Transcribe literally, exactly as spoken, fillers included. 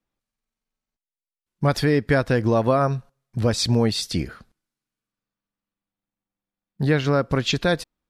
Матфея пятая глава, восьмой стих. Я желаю прочитать